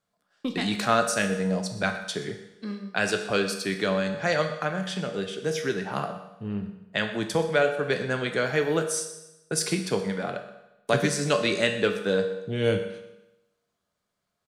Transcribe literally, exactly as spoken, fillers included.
yeah. that you can't say anything else back to, mm. as opposed to going, hey, I'm I'm actually not really sure. That's really hard. Mm. And we talk about it for a bit and then we go, hey, well, let's let's keep talking about it. Like, this is not the end of the... Yeah.